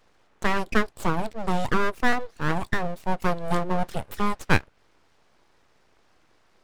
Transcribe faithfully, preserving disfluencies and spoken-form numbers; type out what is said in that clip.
大角咀利亞灣海岸附近有冇停車場？